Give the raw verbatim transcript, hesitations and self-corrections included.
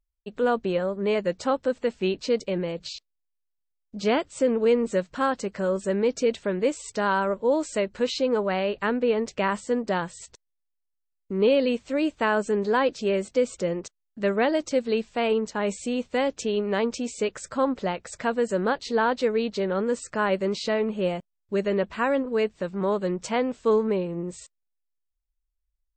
globule near the top of the featured image. Jets and winds of particles emitted from this star are also pushing away ambient gas and dust. Nearly three thousand light-years distant, the relatively faint I C thirteen ninety-six complex covers a much larger region on the sky than shown here, with an apparent width of more than ten full moons.